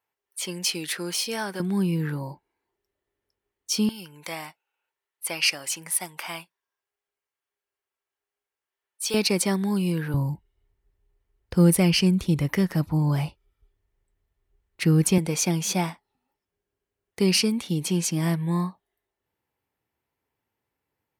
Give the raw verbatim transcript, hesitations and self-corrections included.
请取出需要的沐浴乳，均匀地在手心散开。接着将沐浴乳涂在身体的各个部位，逐渐地向下，对身体进行按摩。